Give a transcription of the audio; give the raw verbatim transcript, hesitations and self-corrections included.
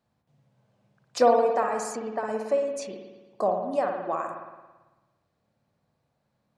在大是大非前講人話